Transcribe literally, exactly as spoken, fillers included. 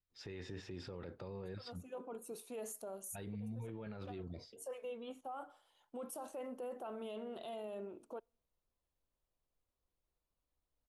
Sí, sí, sí, sobre todo Es eso. conocido por sus fiestas. Hay Fiestas muy buenas en Ibiza. vibras. Soy de Ibiza. Mucha gente también eh,